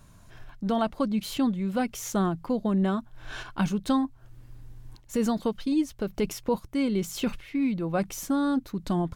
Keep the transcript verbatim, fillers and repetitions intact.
dans la production du vaccin Corona, ajoutant « Ces entreprises peuvent exporter les surplus de vaccins tout en